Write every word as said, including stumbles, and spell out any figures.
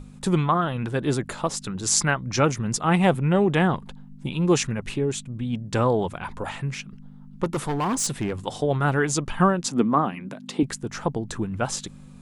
To the mind that is accustomed to snap judgments, I have no doubt the Englishman appears to be dull of apprehension. But the philosophy of the whole matter is apparent to the mind that takes the trouble to investigate.